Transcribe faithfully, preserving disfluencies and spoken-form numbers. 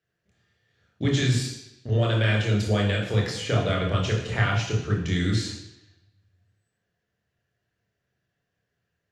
Which is, one imagines, why Netflix shelled out a bunch of cash to produce